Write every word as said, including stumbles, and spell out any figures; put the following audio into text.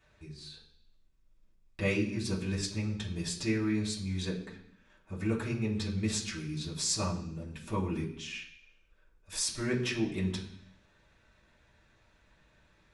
Days of listening to mysterious music, of looking into mysteries of sun and foliage, of spiritual intimacy.